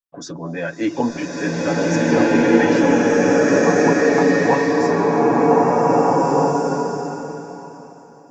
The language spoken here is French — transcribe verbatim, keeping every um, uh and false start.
au secondaire. Et comme tu disais tout à l'heure, c'est un peu de